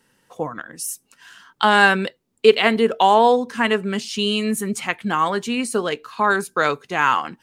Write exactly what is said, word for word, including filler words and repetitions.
corners. Um, it ended all kind of machines and technology. So like cars broke down,